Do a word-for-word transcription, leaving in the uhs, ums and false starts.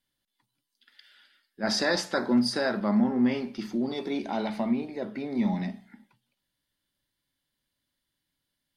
La sesta conserva monumenti funebri alla famiglia Pignone.